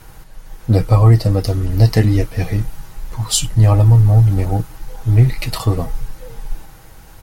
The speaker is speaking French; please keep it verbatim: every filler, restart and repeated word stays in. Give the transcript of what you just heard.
La parole est à Madame Nathalie Appéré, pour soutenir l'amendement numéro mille quatre-vingts.